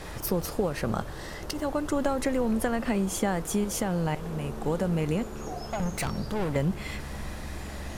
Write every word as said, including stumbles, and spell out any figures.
做错什么。这条关注到这里，我们再来看一下接下来美国的美联储换掌舵人